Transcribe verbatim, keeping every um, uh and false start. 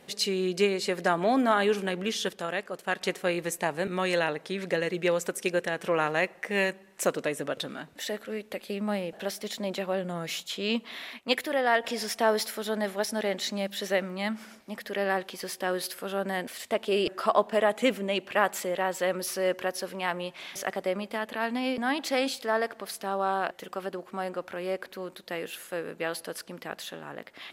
dzieje się w domu, no a już w najbliższy wtorek otwarcie Twojej wystawy Moje lalki w Galerii Białostockiego Teatru Lalek. Co tutaj zobaczymy? Przekrój takiej mojej plastycznej działalności. Niektóre lalki zostały stworzone własnoręcznie przeze mnie. Niektóre lalki zostały stworzone w takiej kooperatywnej pracy razem z pracowniami z Akademii Teatralnej. No i część lalek powstała tylko według mojego projektu tutaj już w Białostockim Teatrze Lalek.